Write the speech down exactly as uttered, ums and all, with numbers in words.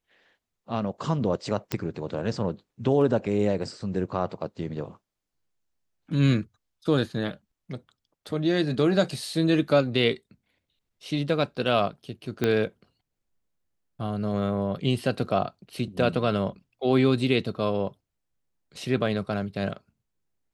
あの、感度は違ってくるってことだね。その、どれだけ エーアイ が進んでるかとかっていう意味では。うん。そうですね。まとりあえずどれだけ進んでるかで知りたかったら、結局、あのーインスタとかツイッターとうん。かの応用事例とかを知ればいいのかなみたいな。